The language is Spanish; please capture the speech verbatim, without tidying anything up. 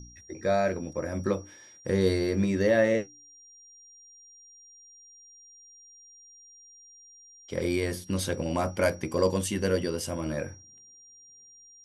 explicar, como por ejemplo, eh, mi idea es que ahí es, no sé, como más práctico, lo considero yo de esa manera.